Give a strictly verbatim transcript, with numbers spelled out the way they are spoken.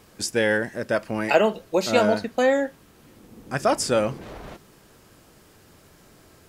was there at that point. I don't. Was she uh, on multiplayer? I thought so.